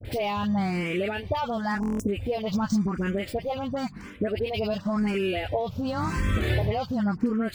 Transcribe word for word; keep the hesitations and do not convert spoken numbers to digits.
se han eh, levantado las restricciones más importantes, especialmente lo que tiene que ver con el ocio, con el ocio nocturno.